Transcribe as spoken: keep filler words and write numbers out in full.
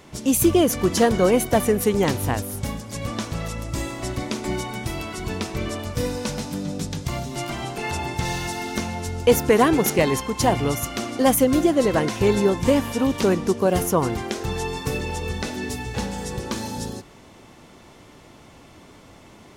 Y sigue escuchando estas enseñanzas. Esperamos que al escucharlos, la semilla del Evangelio dé fruto en tu corazón.